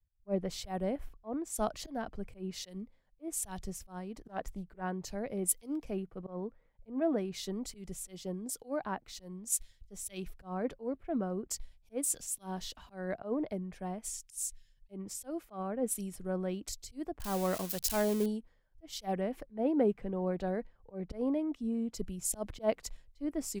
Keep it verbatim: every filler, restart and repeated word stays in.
where the sheriff on such an application is satisfied that the grantor is incapable in relation to decisions or actions to safeguard or promote his slash her own interests, in so far as these relate to the power of attorney, the sheriff may make an order ordaining you to be subject to the